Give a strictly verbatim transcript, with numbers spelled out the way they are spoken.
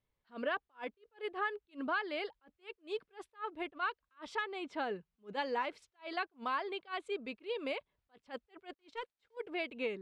हमरा पार्टी परिधान किनबा लेल एतेक नीक प्रस्ताव भेटबाक आशा नहि छल मुदा लाइफस्टाइलक माल निकासी बिक्रीमे पचहत्तरि प्रतिशत छूट भेटि गेल।